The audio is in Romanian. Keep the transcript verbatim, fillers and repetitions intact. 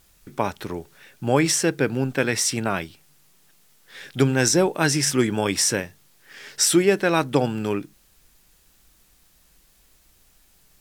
patru. Moise pe muntele Sinai. Dumnezeu a zis lui Moise: suie-te la Domnul,